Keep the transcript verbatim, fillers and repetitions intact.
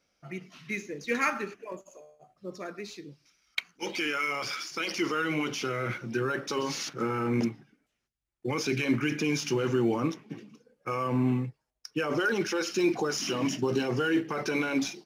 business. You have the floor, sir, Doctor Adesina. Okay, uh, thank you very much, uh, Director. Um, once again, greetings to everyone. Um, yeah, very interesting questions, but they are very pertinent